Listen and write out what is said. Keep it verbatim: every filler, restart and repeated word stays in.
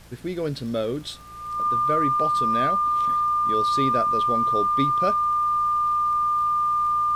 If we go into modes, at the very bottom now, you'll see that there's one called beeper.